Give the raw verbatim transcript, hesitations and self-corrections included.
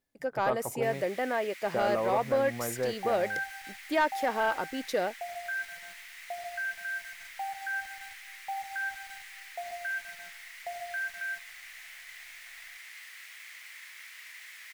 कालस्य दण्डनायकः Robert Stewart इत्याख्यः अपि च